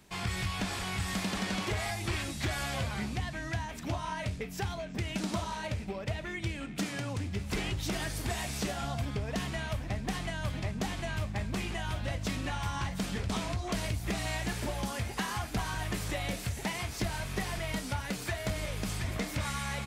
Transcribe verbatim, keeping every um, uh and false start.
There you go, you never ask why, it's all a big lie. Whatever you do, you think you're special, but I know, and I know, and I know, and we know that you're not. You're always there to point out my mistakes and shove them in my face. It's like